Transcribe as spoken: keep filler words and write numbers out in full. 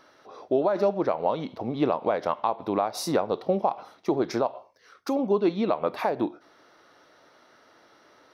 我外交部长王毅同伊朗外长阿卜杜拉希扬的通话就会知道，中国对伊朗的态度